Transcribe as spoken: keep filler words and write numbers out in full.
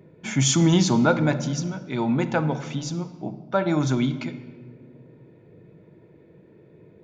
fut soumise au magmatisme et au métamorphisme au Paléozoïque.